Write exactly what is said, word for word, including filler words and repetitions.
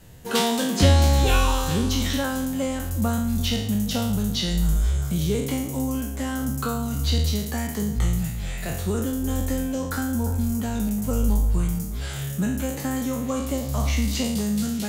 còn bên trên những chiếc răng lép băng chết mình trong bên trên dây thanh u đang coi chết chia tay tình tình cả thua đừng nơi tên lô khăn một đời mình với một mình mình phải thay vô quay tên óc xuyên trên đời mình